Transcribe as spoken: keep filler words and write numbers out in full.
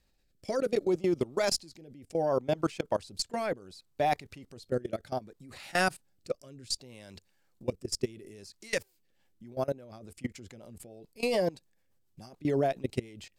part of it with you. The rest is going to be for our membership, our subscribers, back at peak prosperity dot com. But you have to understand what this data is if you want to know how the future is going to unfold and not be a rat in a cage